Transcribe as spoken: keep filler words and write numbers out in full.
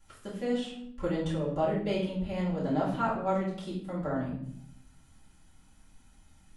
The fish, put into a buttered baking pan with enough hot water to keep from burning.